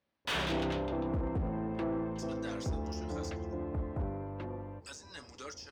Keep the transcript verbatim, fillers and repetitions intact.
قسمت درصد مشخص کنید. از این نمودار چه